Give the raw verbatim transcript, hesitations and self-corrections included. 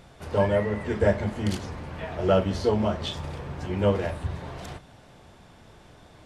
Don't ever get that confused. I love you so much. You know that.